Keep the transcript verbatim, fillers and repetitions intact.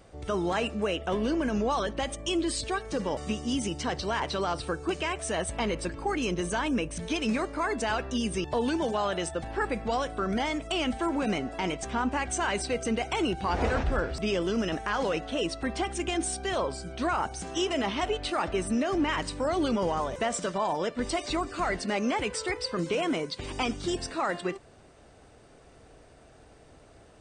The lightweight aluminum wallet that's indestructible. The easy touch latch allows for quick access, and its accordion design makes getting your cards out easy. Illuma Wallet is the perfect wallet for men and for women, and its compact size fits into any pocket or purse. The aluminum alloy case protects against spills, drops. Even a heavy truck is no match for Illuma Wallet. Best of all, it protects your card's magnetic strips from damage and keeps cards with